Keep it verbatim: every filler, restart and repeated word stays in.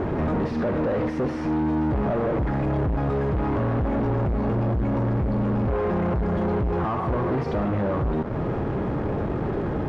discard the excess. Alright. Half of this down here.